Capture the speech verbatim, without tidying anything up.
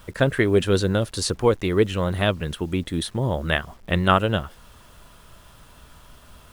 The country which was enough to support the original inhabitants will be too small now, and not enough.